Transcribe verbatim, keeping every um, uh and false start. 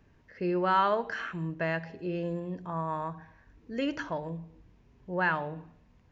He will come back in a little while.